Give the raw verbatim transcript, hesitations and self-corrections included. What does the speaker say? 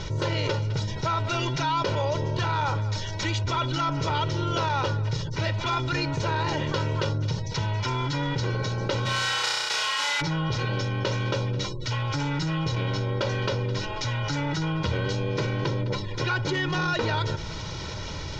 Ta velká voda, když padla, padla ve fabrice. Katě má jak